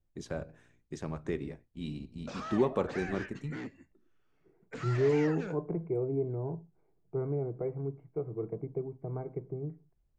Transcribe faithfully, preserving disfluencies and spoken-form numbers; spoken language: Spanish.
esa, esa materia. Y, y, y tú, aparte de marketing, Yo, otra que odie, no. Pero mira, me parece muy chistoso porque a ti te gusta marketing